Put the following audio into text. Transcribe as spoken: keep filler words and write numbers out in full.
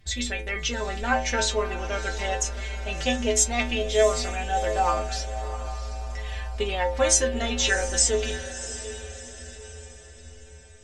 excuse me, they're generally not trustworthy with other pets and can get snappy and jealous around other dogs. The acquisitive nature of the silky